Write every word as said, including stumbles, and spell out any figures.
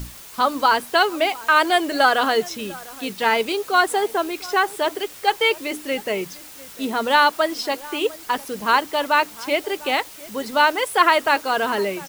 हम वास्तव में आनंद लऽ रहल छी कि ड्राइविंग कौशल समीक्षा सत्र कतेक विस्तृत अछि। ई हमरा अपन शक्ति आ सुधार करबाक क्षेत्रकेँ बुझबामे सहायता कऽ रहल अछि।